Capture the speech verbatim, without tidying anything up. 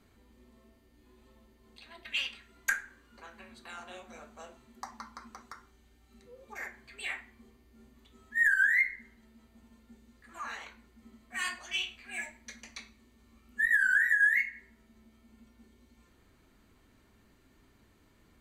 Come here. Nothing's not over, bud. Come here. Come on. Broccoli, come here.